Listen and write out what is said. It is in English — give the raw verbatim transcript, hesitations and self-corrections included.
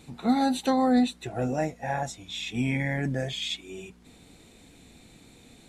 Good stories to relate as he sheared the sheep.